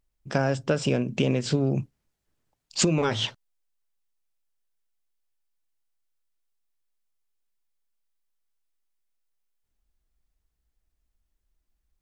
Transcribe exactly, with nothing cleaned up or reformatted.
Cada estación tiene su, su magia.